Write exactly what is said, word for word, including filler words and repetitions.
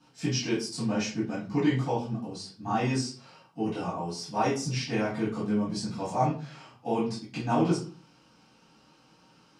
Findest du jetzt zum Beispiel beim Puddingkochen aus Mais oder aus Weizenstärke, kommt immer ein bisschen drauf an. Und genau das